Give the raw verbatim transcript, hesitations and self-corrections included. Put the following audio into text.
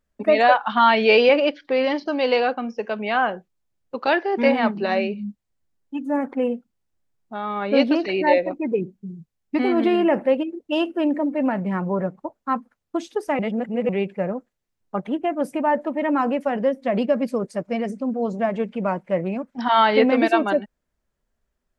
मेरा हाँ यही है, एक्सपीरियंस तो मिलेगा कम से कम यार, तो कर देते हैं अप्लाई। हम्म। Exactly exactly. हाँ तो ये तो ये सही ट्राई रहेगा। करके देखते हैं, क्योंकि हम्म मुझे ये हम्म लगता है कि एक तो इनकम पे मत ध्यान वो रखो आप, कुछ तो साइड में जनरेट करो। और ठीक है, उसके बाद तो फिर हम आगे फर्दर स्टडी का भी सोच सकते हैं, जैसे तुम पोस्ट ग्रेजुएट की बात कर रही हो, हाँ ये फिर तो मैं भी मेरा सोच मन है। सकती